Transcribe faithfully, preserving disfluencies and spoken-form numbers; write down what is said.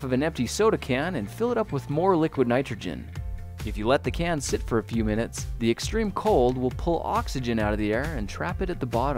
of an empty soda can and fill it up with more liquid nitrogen. If you let the can sit for a few minutes, the extreme cold will pull oxygen out of the air and trap it at the bottom.